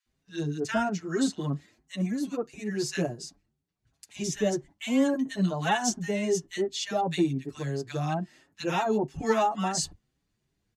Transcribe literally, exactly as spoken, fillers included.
the, the town of Jerusalem. And here's what Peter says. He says, and in the last days it shall be, declares God, that I will pour out my